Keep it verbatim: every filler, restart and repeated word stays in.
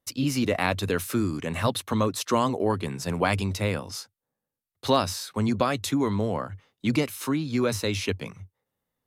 It's easy to add to their food and helps promote strong organs and wagging tails. Plus, when you buy two or more, you get free U S A shipping.